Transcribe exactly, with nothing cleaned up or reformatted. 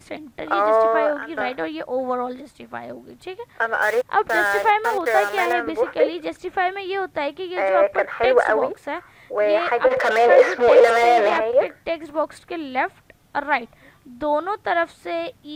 Centre ये justify होगी, right, और ये ओवरऑल जस्टिफाई होगी, ठीक है। अब जस्टिफाई में होता क्या है बेसिकली, जस्टिफाई में ये होता है कि ये जो आपका टेक्स्ट बॉक्स है ये टेक्स्ट बॉक्स के लेफ्ट और राइट दोनों तरफ से